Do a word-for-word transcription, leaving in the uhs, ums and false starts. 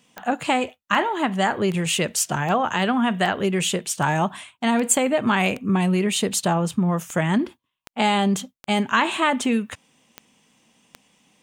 okay, I don't have that leadership style. I don't have that leadership style. And I would say that my my leadership style is more friend. And and I had to